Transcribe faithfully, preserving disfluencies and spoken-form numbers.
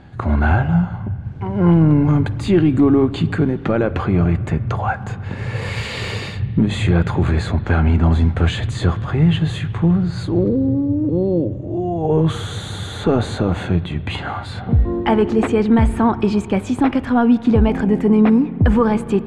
Qu'on a là mmh, un petit rigolo qui connaît pas la priorité de droite. Monsieur a trouvé son permis dans une pochette surprise, je suppose. Oh, oh, oh, ça, ça fait du bien, ça. Avec les sièges massants et jusqu'à six cent quatre-vingt-huit kilomètres d'autonomie, vous restez